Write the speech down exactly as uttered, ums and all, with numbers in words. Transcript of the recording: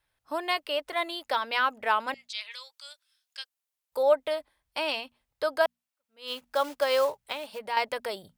हुन केतिरनि ई कामयाबु ड्रामनि जहिड़ोकि कोर्ट ऐं तुग़लक़ में कमु कयो ऐं हिदायत कई।